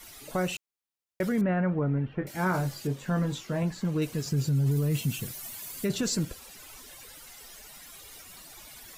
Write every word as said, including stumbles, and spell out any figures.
question every man and woman should ask to determine strengths and weaknesses in the relationship. It's just imp-